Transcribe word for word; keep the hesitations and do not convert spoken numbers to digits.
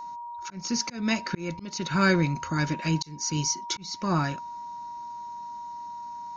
Francisco Mecri admitted hiring private agencies to spy